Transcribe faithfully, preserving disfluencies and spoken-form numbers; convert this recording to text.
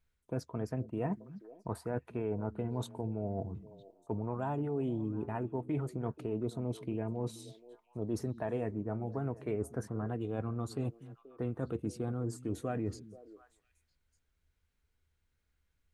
Entonces, con esa entidad, o sea que no tenemos como, como un horario y algo fijo, sino que ellos son los que, digamos, nos dicen tareas, digamos, bueno, que esta semana llegaron, no sé, treinta peticiones de usuarios.